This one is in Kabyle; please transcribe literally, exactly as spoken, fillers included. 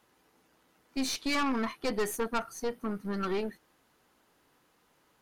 ticki neḥka-d ass-a taqsiṭ n tmenɣiwt